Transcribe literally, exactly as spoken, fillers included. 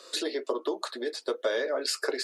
Das Produkt wird dabei als